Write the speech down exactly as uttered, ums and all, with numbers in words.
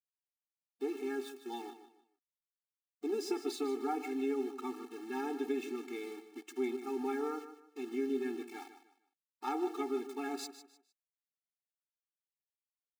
It has flaws. In this episode, Roger Neal will cover the non-divisional game between Elmira and Union Endicott. I will cover the Class